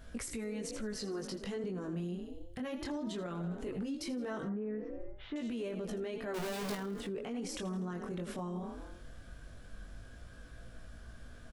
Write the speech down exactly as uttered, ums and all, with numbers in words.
experienced person was depending on me, and I told Jerome that we two mountaineers should be able to make our way down through any storm likely to fall.